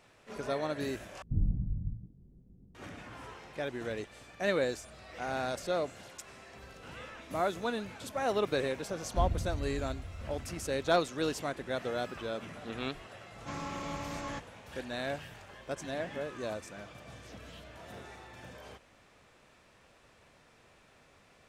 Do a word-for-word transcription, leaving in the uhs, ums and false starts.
because I want to be, got to be ready. Anyways, uh, so Mars winning just by a little bit here. Just has a small percent lead on old T-Sage. That was really smart to grab the rapid jab. Mm-hmm. Good nair. That's nair, right? Yeah, it's nair.